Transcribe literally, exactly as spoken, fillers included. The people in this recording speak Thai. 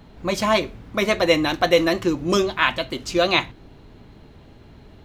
ไม่ใช่ไม่ใช่ประเด็นนั้นประเด็นนั้นคือมึงอาจจะติดเชื้อไง